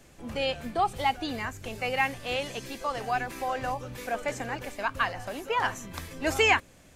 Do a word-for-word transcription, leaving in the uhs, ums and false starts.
de dos latinas que integran el equipo de waterpolo profesional que se va a las Olimpiadas. Lucía.